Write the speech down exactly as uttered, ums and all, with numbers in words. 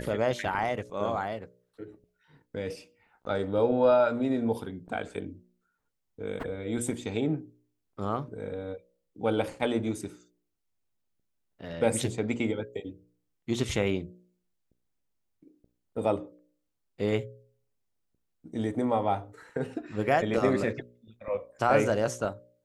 يا باشا عارف، اه طيب عارف. ماشي. طيب هو مين المخرج بتاع الفيلم؟ آه، يوسف شاهين، اه آه، ولا خالد يوسف؟ آه، بس يوسف. مش هديك اجابات تاني. يوسف شاهين. غلط. ايه؟ الاتنين مع بعض. بجد الاتنين مش والله؟ هتشوف الإخراج. بتهزر يا ايوه. اسطى.